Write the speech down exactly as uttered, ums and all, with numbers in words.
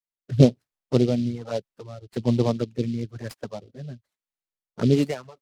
পরিবার নিয়ে বা তোমার হচ্ছে বন্ধু-বান্ধবদের নিয়ে ঘুরে আসতে পারো, তাই না? আমি যদি আমার